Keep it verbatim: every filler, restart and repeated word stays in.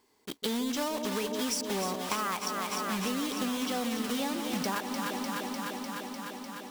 The Angel Reiki School at the angel medium dot com.